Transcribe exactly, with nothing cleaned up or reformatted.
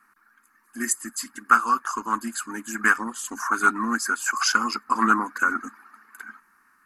L'esthétique baroque revendique son exubérance, son foisonnement et sa surcharge ornementale.